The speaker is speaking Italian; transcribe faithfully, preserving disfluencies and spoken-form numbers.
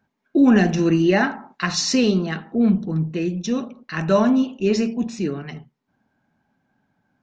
Una giuria assegna un punteggio ad ogni esecuzione.